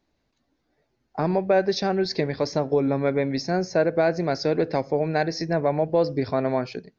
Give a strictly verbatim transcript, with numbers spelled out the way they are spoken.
اما بعد چند روز که می‌خواستن قولنامه بنویسن، سر بعضی مسائل به توافق نرسیدن و ما باز بی‌خانمان شدیم.